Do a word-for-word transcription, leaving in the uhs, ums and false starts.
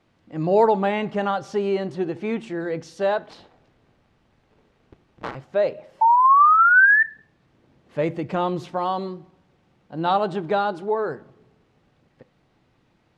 And mortal man cannot see into the future except by faith. Faith that comes from a knowledge of God's Word.